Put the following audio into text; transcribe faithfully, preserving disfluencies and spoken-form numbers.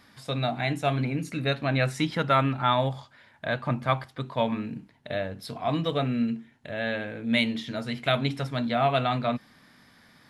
so einer einsamen Insel wird man ja sicher dann auch äh, Kontakt bekommen äh, zu anderen äh, Menschen. Also ich glaube nicht, dass man jahrelang ganz